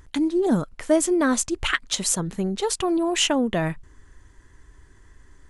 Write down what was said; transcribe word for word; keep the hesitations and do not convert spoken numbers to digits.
And look, there's a nasty patch of something just on your shoulder.